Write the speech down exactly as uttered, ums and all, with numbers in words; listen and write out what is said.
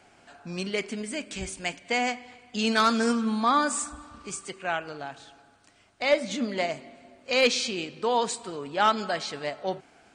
milletimize kesmekte inanılmaz istikrarlılar. Ez cümle eşi, dostu, yandaşı ve o